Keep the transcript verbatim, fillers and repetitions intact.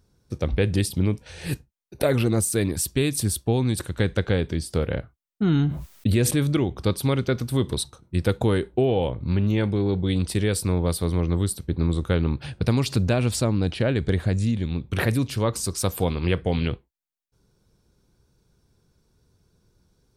там пять-десять минут также на сцене спеть, исполнить, какая-то такая-то история. Mm. Если вдруг кто-то смотрит этот выпуск и такой: о, мне было бы интересно у вас, возможно, выступить на музыкальном... Потому что даже в самом начале приходили, приходил чувак с саксофоном, я помню.